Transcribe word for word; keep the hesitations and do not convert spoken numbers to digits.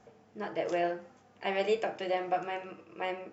not that well I rarely talk to them but my my